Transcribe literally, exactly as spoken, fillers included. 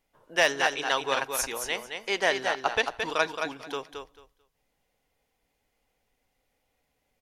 della inaugurazione e della apertura al culto.